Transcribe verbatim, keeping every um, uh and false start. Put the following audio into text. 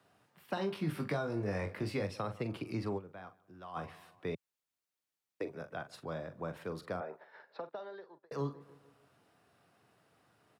Thank you for going there, because yes, I think it is all about life being. I think that that's where where Phil's going. So I've done a little bit.